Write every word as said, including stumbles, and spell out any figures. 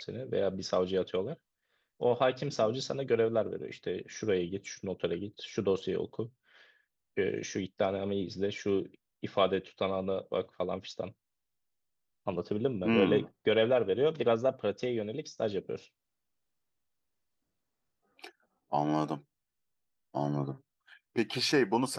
seni veya bir savcıya atıyorlar. O hakim savcı sana görevler veriyor. İşte şuraya git, şu notere git, şu dosyayı oku, e, şu iddianameyi izle, şu ifade tutanağına bak falan fistan. Anlatabildim mi? Böyle Hmm. görevler veriyor. Biraz daha pratiğe yönelik staj yapıyorsun. Anladım. Anladım. Peki şey bunu